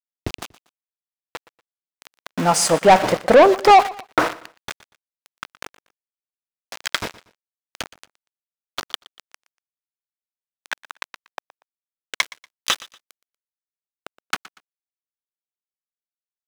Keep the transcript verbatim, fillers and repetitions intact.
Il nostro piatto è pronto.